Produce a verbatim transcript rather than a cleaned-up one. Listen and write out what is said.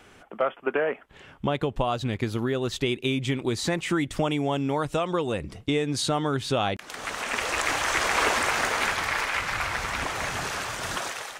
the best of the day. Michael Posnick is a real estate agent with Century twenty-one Northumberland in Summerside.